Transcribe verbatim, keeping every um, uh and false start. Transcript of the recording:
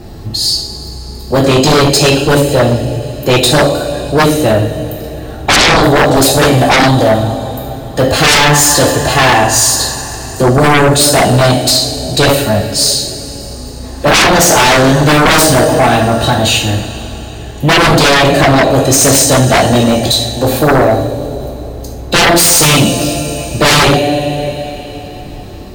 What they didn't take with them, they took with them. All of what was written on them, the past of the past, the words that meant difference. But on this island, there was no crime or punishment. No one dared come up with a system that mimicked before. Don't sink, beg,